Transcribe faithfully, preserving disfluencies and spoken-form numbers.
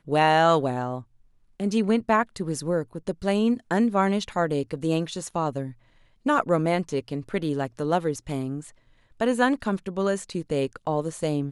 Well, well. And he went back to his work with the plain, unvarnished heartache of the anxious father, not romantic and pretty like the lover's pangs, but as uncomfortable as toothache all the same.